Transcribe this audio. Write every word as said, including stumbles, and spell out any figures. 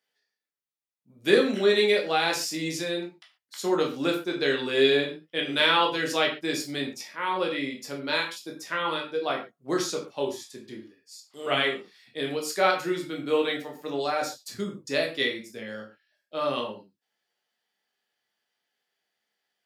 Them winning it last season sort of lifted their lid, and now there's like this mentality to match the talent that like we're supposed to do this, mm-hmm. right? And what Scott Drew's been building for, for the last two decades there, um,